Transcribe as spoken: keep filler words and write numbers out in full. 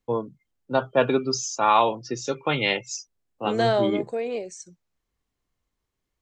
pô, na Pedra do Sal, não sei se você conhece, lá no Não, não Rio. conheço.